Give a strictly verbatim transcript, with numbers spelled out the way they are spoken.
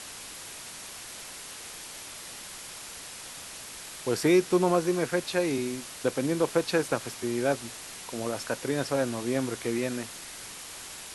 Pues sí, tú nomás dime fecha y dependiendo fecha es la festividad, como las Catrinas ahora en noviembre que viene.